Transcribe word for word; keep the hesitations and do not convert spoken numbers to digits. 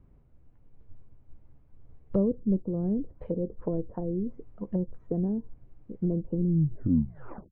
Both McLarens pitted for Tyrrell Exner, maintaining two.